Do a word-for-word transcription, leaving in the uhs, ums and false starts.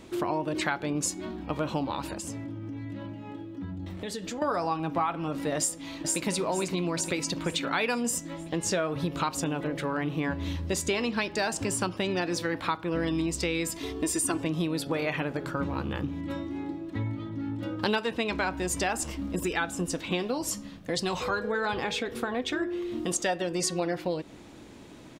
for all the trappings of a home office. There's a drawer along the bottom of this because you always need more space to put your items, and so he pops another drawer in here. The standing height desk is something that is very popular in these days. This is something he was way ahead of the curve on then. Another thing about this desk is the absence of handles. There's no hardware on Esherick furniture. Instead, there are these wonderful